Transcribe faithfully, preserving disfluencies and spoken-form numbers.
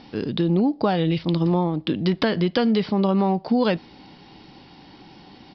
de nous, quoi, l'effondrement, des, des tonnes d'effondrements en cours. Et